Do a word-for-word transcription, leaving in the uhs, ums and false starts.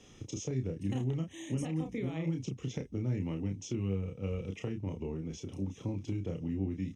to say that. You know, when I when, I went, when I went to protect the name, I went to a, a, a trademark lawyer and they said, "Oh, we can't do that. We already